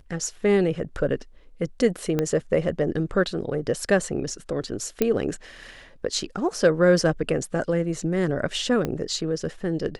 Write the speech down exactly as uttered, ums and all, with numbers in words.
As Fanny had put it, it did seem as if they had been impertinently discussing Missus Thornton's feelings, but she also rose up against that lady's manner of showing that she was offended.